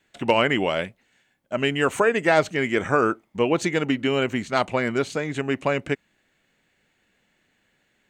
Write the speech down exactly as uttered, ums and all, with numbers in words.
basketball anyway. I mean, you're afraid a guy's going to get hurt, but what's he going to be doing if he's not playing this thing? He's going to be playing pick.